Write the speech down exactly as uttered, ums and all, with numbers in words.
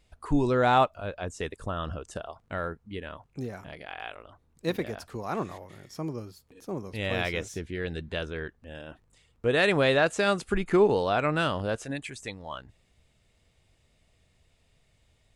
cooler out, I, I'd say the Clown Hotel, or you know, yeah, I, I don't know if it yeah. gets cool. I don't know. Some of those, some of those. Yeah, places. I guess if you're in the desert, yeah. But anyway, that sounds pretty cool. I don't know. That's an interesting one.